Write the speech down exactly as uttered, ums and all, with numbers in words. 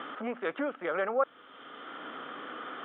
มึงเสียชื่อเสียงเลยนะเว้ย